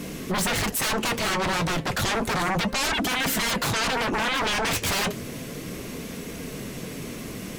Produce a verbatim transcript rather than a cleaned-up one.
Was sich erzählt hat, haben wir auch der bekannte Randenbaum, die Frau Koren und Müller, nämlich